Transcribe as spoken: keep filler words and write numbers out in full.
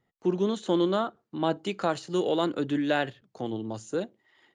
Kurgunun sonuna maddi karşılığı olan ödüller konulması